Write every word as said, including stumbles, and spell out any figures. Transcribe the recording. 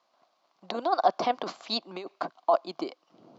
Do not attempt to feed milk or eat it.